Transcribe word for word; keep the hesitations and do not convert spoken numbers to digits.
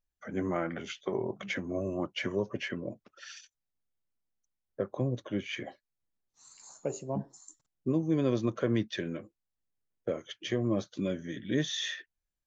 понимали, что к чему, от чего, почему. В таком вот ключе. Спасибо. Ну, именно в ознакомительном. Так, чем мы остановились?